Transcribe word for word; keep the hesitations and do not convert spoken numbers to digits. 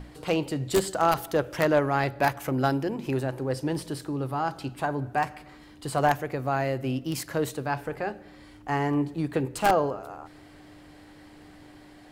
painted just after Preller arrived back from London. He was at the Westminster School of Art. He travelled back to South Africa via the east coast of Africa, and you can tell uh,